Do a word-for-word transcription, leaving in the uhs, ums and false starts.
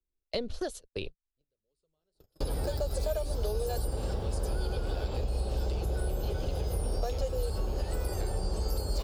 implicitly.